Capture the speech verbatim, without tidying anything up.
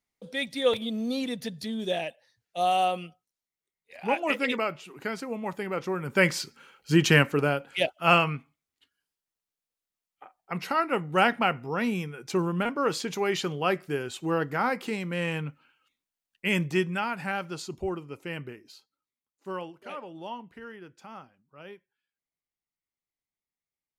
big deal. You needed to do that. Um, one more I, thing it, about, can I say one more thing about Jordan? And thanks, Z-Champ, for that. Yeah. Um, I'm trying to rack my brain to remember a situation like this where a guy came in and did not have the support of the fan base for a kind right. of a long period of time, right?